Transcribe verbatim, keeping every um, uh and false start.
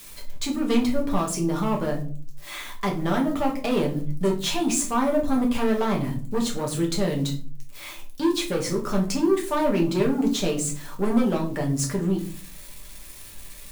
to prevent her passing the harbour. At nine o'clock a m, the chase fired upon the Carolina, which was returned. Each vessel continued firing during the chase when their long guns could reach.